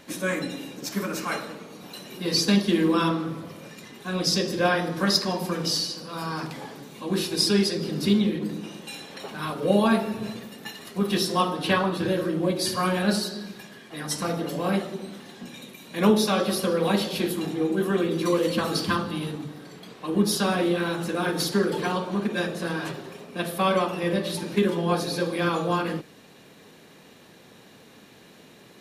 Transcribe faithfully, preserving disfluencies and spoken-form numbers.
Steve, it's given us hope. Yes, thank you. Um, only said today in the press conference, uh, I wish the season continued. Uh, why? We've just loved the challenge that every week's thrown at us. Now it's taken away. And also just the relationships we've built. We've really enjoyed each other's company. And I would say uh, today, the spirit of Carlton, look at that, uh, that photo up there. That just epitomises that we are one. And